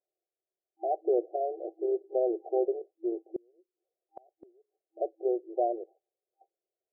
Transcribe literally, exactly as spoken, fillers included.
After a time, a few small recordings were cleaned, after which upgrades vanished.